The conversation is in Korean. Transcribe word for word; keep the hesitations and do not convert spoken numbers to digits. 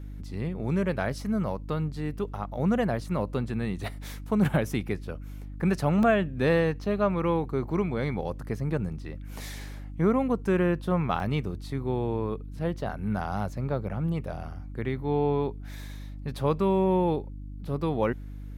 오늘의 날씨는 어떤지도 아 오늘의 날씨는 어떤지는 이제 폰으로 알 수 있겠죠. 근데 정말 내 체감으로 그 구름 모양이 뭐 어떻게 생겼는지 이런 것들을 좀 많이 놓치고 살지 않나 생각을 합니다. 그리고 저도 저도 월